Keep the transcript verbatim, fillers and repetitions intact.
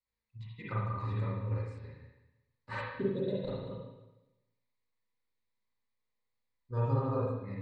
いちじかんかくじかんぐらいですね。なかなかですね。